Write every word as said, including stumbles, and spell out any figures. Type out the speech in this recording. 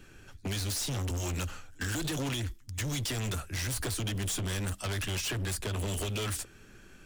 mais aussi un drone. Le déroulé du week-end jusqu'à ce début de semaine avec le chef d'escadron Rodolphe